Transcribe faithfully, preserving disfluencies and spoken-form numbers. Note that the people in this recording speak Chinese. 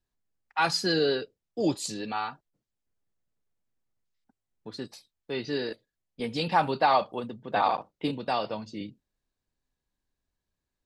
它是物质吗？不是，所以是眼睛看不到、闻得不到、听不到的东西。